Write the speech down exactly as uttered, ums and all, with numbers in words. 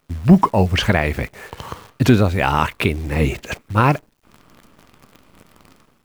boek over schrijven. En toen dacht ik, ja, kind, nee. Maar